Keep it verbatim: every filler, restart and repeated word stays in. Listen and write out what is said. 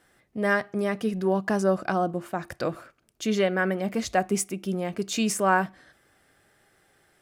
na nejakých dôkazoch alebo faktoch. Čiže máme nejaké štatistiky, nejaké čísla,